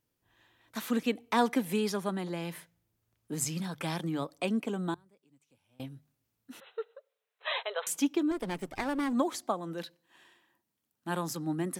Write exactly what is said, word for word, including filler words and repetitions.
Dat voel ik in elke vezel van mijn lijf. We zien elkaar nu al enkele maanden in het geheim. En dat stiekem, dat maakt het allemaal nog spannender. Maar onze momenten